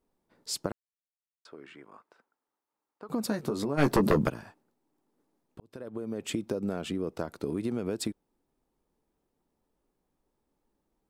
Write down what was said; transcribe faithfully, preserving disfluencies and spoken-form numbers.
Správať svoj život. Dokonca je to zlé, je to dobré. Potrebujeme čítať náš život takto. Uvidíme veci,